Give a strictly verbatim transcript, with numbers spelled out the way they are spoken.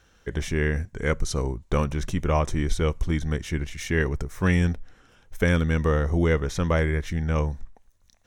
to share the episode. Don't just keep it all to yourself. Please make sure that you share it with a friend, family member, whoever, somebody that you know